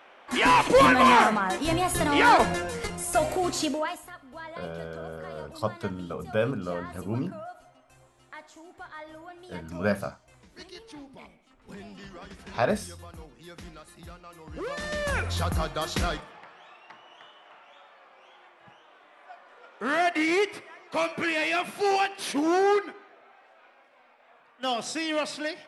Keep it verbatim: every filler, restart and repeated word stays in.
Ja, آه الخط اللي قدام اللي هو الهجومي المدافع حارس Ready? Come play your fortune. No, seriously.